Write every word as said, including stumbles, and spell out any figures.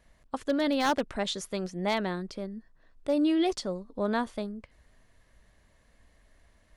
Of the many other precious things in their mountain, they knew little or nothing.